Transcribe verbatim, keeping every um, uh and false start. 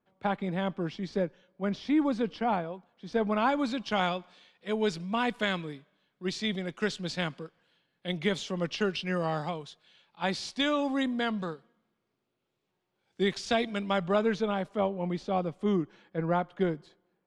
packing hampers, she said, when she was a child, she said, when I was a child, it was my family receiving a Christmas hamper and gifts from a church near our house. I still remember the excitement my brothers and I felt when we saw the food and wrapped goods